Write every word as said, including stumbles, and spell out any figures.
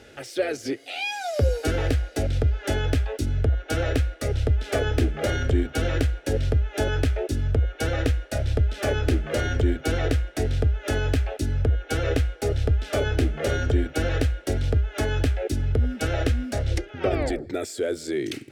На связи. Бандит на связи.